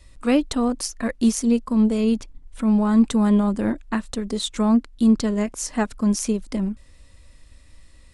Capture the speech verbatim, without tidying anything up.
Great thoughts are easily conveyed from one to another after the strong intellects have conceived them.